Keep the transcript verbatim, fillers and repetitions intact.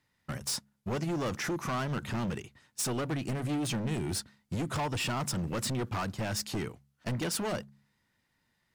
Whether you love true crime or comedy, celebrity interviews or news, you call the shots on what's in your podcast queue. And guess what?